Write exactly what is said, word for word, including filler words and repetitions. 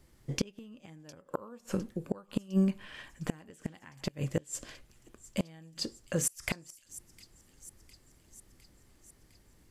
digging and the earth working that is going to activate this. And a kind of